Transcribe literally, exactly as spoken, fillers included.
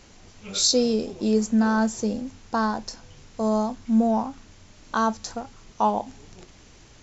She is nothing but a Moore, after all.